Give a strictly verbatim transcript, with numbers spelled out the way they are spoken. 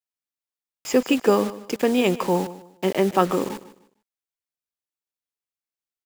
Silkygirl, Tiffany and Co, and Enfagrow.